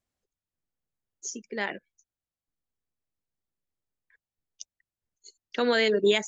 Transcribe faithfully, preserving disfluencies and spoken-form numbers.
Sí, claro, como debería